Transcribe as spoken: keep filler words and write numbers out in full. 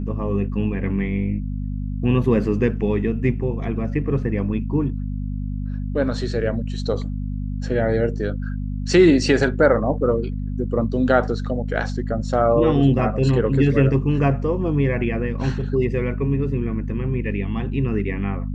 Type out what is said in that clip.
antojado de comerme unos huesos de pollo, tipo algo así, pero sería muy cool. Bueno, sí, sería muy chistoso. Sería divertido. Sí, sí es el perro, ¿no? Pero de pronto un gato es como que, ah, estoy cansado. No, un gato no. Quiero que Yo fuera. siento que un gato me miraría de, aunque pudiese hablar conmigo, simplemente me miraría mal y no diría nada.